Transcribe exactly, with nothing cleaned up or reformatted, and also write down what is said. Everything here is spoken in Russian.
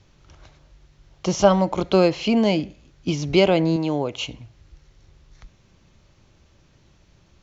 ты самый крутой афина и сбер они не очень